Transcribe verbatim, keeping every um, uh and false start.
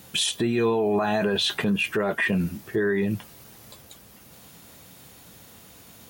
steel lattice construction period.